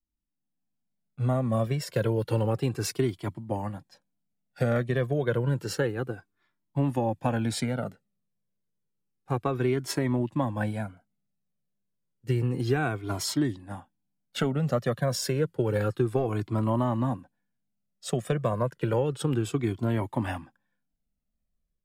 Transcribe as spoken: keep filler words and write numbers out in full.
Mamma viskade åt honom att inte skrika på barnet. Högre vågade hon inte säga det. Hon var paralyserad. Pappa vred sig mot mamma igen. Din jävla slyna. Tror du inte att jag kan se på dig att du varit med någon annan? Så förbannat glad som du såg ut när jag kom hem.